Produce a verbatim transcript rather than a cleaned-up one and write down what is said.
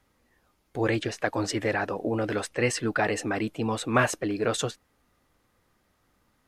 Por ello está considerado uno de los tres lugares marítimos más peligrosos